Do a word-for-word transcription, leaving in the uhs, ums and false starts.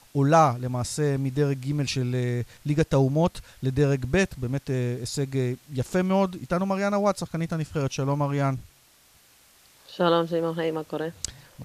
עולה למעשה מדרג ג' של ליגת האומות לדרג ב', באמת הישג יפה מאוד. איתנו מריאן עווד, שחקנית הנבחרת. שלום מריאן. שלום, שימור, היי, מה קורה?